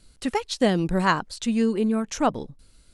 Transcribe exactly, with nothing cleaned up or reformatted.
to fetch them, perhaps, to you in your trouble.